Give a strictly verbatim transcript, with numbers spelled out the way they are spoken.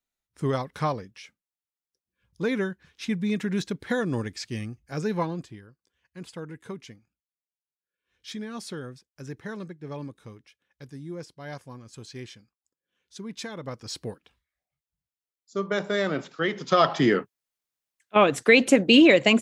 throughout college. Later, she'd be introduced to Paranordic skiing as a volunteer and started coaching. She now serves as a Paralympic development coach at the U S Biathlon Association. So we chat about the sport. So Beth Ann, it's great to talk to you. Oh, it's great to be here. Thanks